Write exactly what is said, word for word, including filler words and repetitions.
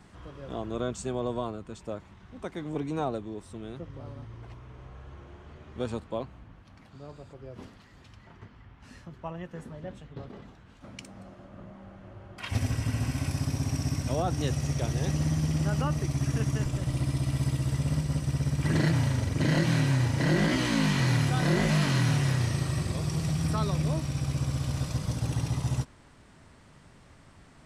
A, no ręcznie malowane też tak. No tak jak w oryginale było w sumie. Dokładnie. Weź odpal. Dobra, podjadę. Odpalenie to jest najlepsze chyba. A ładnie cyka, nie? Na dotyk. Salonu?